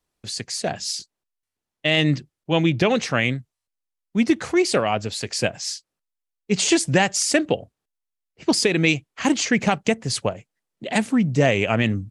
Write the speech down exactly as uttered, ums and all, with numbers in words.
of success. And when we don't train, we decrease our odds of success. It's just that simple. People say to me, how did StreetCop get this way? Every day I'm in